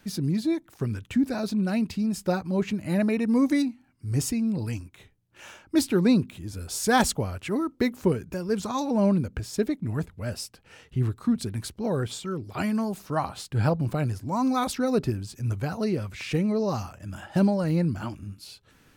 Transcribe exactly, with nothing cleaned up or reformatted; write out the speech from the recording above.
Piece of music from the two thousand nineteen stop-motion animated movie, Missing Link. Mister Link is a Sasquatch, or Bigfoot, that lives all alone in the Pacific Northwest. He recruits an explorer, Sir Lionel Frost, to help him find his long-lost relatives in the valley of Shangri-La in the Himalayan mountains.